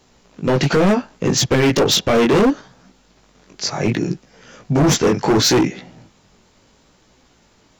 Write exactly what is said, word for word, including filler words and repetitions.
Nautica and Sperry Top Spider, Spider, Boost and Kose.